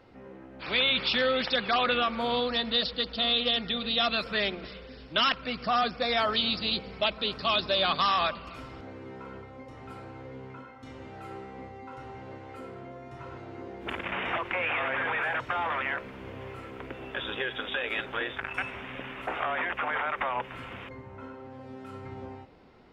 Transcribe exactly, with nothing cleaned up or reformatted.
We choose to go to the moon in this decade and do the other things, not because they are easy, but because they are hard. Okay, Houston, we've had a problem here. This is Houston. Say again, please. Uh, Houston, we've had a problem.